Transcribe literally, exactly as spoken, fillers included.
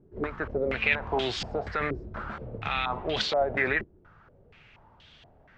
linked it to the mechanical systems, um, also the electric